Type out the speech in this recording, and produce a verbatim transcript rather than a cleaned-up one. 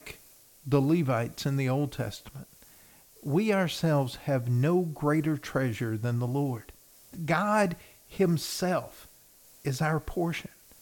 the Levites in the Old Testament, we ourselves have no greater treasure than the Lord. God himself is our portion.